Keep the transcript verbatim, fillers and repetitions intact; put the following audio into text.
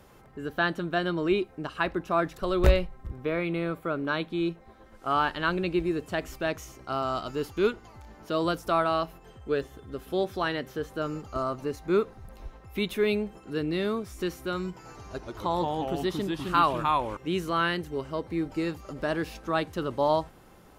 This is the Phantom Venom Elite in the Hypercharged colorway. Very new from Nike. Uh, and I'm going to give you the tech specs uh, of this boot. So let's start off with the full Flyknit system of this boot, featuring the new system uh, called, called Precision, Precision Power. Power. These lines will help you give a better strike to the ball.